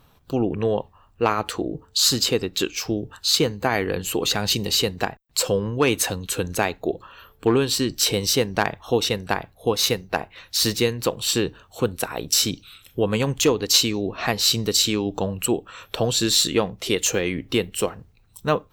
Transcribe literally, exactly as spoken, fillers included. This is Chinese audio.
布鲁诺·拉图适切地指出，现代人所相信的现代从未曾存在过，不论是前现代、后现代或现代，时间总是混杂一气。我们用旧的器物和新的器物工作，同时使用铁锤与电钻。那